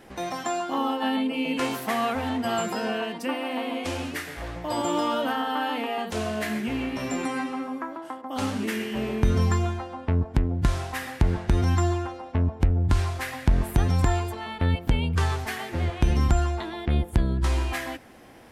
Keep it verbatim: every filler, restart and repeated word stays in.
All I needed for another day, all I ever knew, only you. Sometimes when I think of her name, and it's only a